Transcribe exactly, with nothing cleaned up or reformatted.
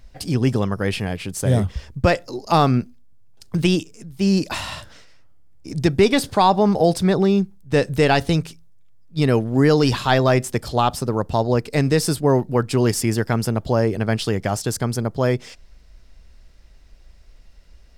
illegal immigration, I should say. Yeah. But um, the the the biggest problem ultimately that that I think, you know, really highlights the collapse of the Republic, and this is where where Julius Caesar comes into play, and eventually Augustus comes into play.